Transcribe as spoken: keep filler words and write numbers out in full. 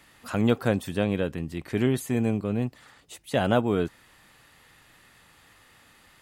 강력한 주장이라든지 글을 쓰는 거는 쉽지 않아 보여요.